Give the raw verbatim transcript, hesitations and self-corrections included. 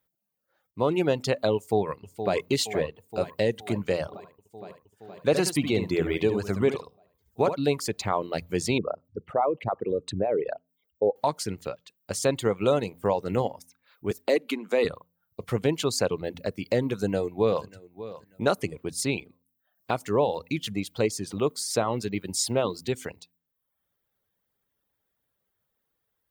Monumenta El Forum by Istred of Edgin Vale. Let us begin, dear reader, with a riddle. What links a town like Vizima, the proud capital of Temeria, or Oxenfurt, a centre of learning for all the north, with Edgin Vale, a provincial settlement at the end of the known world? Nothing, it would seem. After all, each of these places looks, sounds, and even smells different.